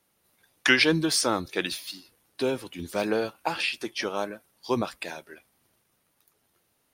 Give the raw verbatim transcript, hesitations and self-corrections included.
qu'Eugène de Saintes qualifie d'œuvre d'une valeur architecturale remarquable.